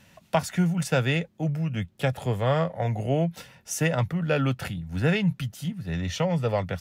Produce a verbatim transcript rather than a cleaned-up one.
Parce que vous le savez, au bout de quatre-vingts, en gros, c'est un peu la loterie. Vous avez une pitié, vous avez des chances d'avoir le personnage.